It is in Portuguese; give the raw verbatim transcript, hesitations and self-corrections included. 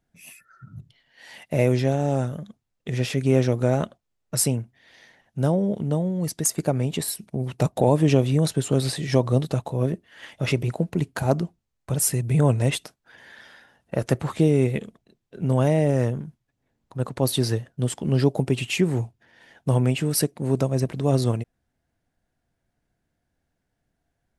É, eu já, eu já cheguei a jogar, assim, não, não especificamente s- o Tarkov, eu já vi umas pessoas assim, jogando Tarkov. Eu achei bem complicado, para ser bem honesto. É, até porque não é, como é que eu posso dizer? Nos- No, jogo competitivo, normalmente você, vou dar um exemplo do Warzone.